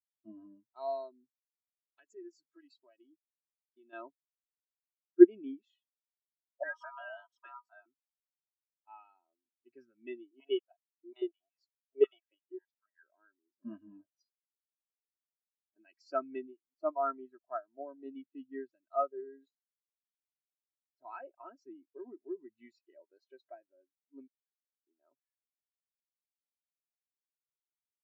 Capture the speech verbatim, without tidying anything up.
Mm-hmm. Um, I'd say this is pretty sweaty, you know, pretty niche. Expensive. Um, because the mini, you need like minis, mini figures for your armies. Mm-hmm. And like some mini, some armies require more mini figures than others. So I honestly, where would where would you scale this just by the, you know?